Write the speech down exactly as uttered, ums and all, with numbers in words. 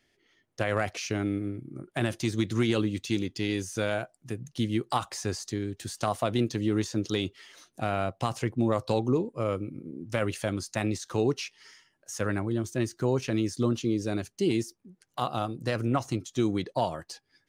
direction, N F Ts with real utilities uh, that give you access to, to stuff. I've interviewed recently uh, Patrick Muratoglu, um, very famous tennis coach, Serena Williams tennis coach, and he's launching his N F Ts. Uh, um, they have nothing to do with art.